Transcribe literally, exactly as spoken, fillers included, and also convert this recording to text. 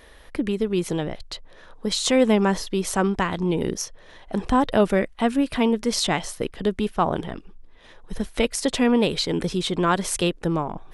could be the reason of it, was sure there must be some bad news, and thought over every kind of distress that could have befallen him, with a fixed determination that he should not escape them all.